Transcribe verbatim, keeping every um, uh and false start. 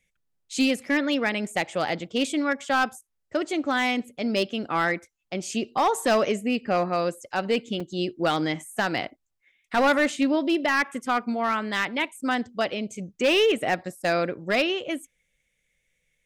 She is currently running sexual education workshops, coaching clients, and making art. And she also is the co-host of the Kinky Wellness Summit. However, she will be back to talk more on that next month. But in today's episode, Ray is